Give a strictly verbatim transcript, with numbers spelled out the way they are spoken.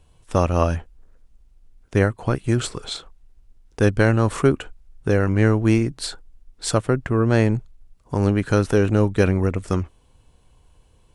thought I. They are quite useless. They bear no fruit. They are mere weeds, suffered to remain only because there is no getting rid of them.